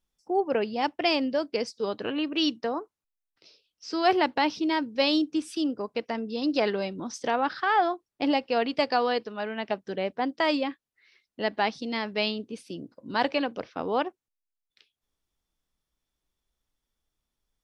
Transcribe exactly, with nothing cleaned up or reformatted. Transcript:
descubro y aprendo, que es tu otro librito, subes la página veinticinco, que también ya lo hemos trabajado. Es la que ahorita acabo de tomar una captura de pantalla. La página veinticinco. Márquenlo, por favor.